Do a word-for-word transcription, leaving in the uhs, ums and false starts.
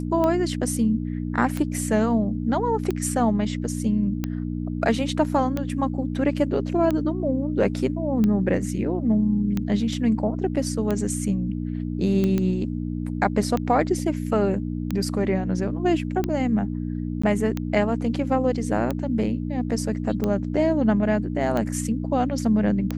coisa, tipo assim, a ficção, não é uma ficção, mas tipo assim, a gente tá falando de uma cultura que é do outro lado do mundo. Aqui no, no Brasil, não, a gente não encontra pessoas assim. E a pessoa pode ser fã dos coreanos, eu não vejo problema. Mas é- ela tem que valorizar também, né, a pessoa que tá do lado dela, o namorado dela, que cinco anos namorando,